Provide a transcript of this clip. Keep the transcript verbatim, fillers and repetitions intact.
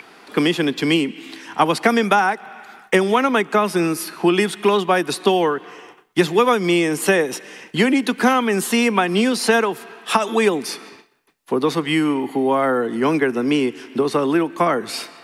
commissioned to me. I was coming back, and one of my cousins who lives close by the store just waved at me and says, you need to come and see my new set of Hot Wheels. For those of you who are younger than me, those are little cars.